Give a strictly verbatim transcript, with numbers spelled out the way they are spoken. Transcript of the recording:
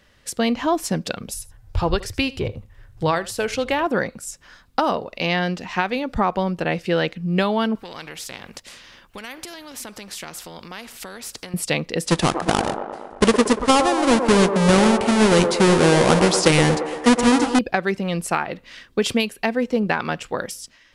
explained health symptoms, public speaking, large social gatherings. Oh, and having a problem that I feel like no one will understand. When I'm dealing with something stressful, my first instinct is to talk about it. But if it's a problem that I feel like no one can relate to or will understand, I tend to keep everything inside, which makes everything that much worse.